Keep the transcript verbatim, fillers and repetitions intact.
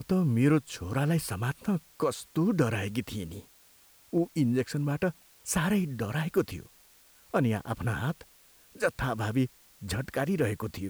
त मेरो छोरालाई समात्न कस्तो डराएकी थिएँ नि। ऊ इन्जेक्सनबाट साह्रै डराएको थियो अनि आफ्ना हात जथाभावी झट्कारिरहेको थियो।